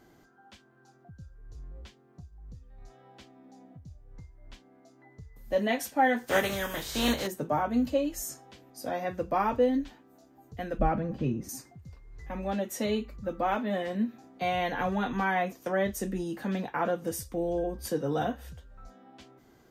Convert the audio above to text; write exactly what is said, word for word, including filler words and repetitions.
The next part of threading your machine is the bobbin case. So I have the bobbin and the bobbin case. I'm going to take the bobbin and I want my thread to be coming out of the spool to the left.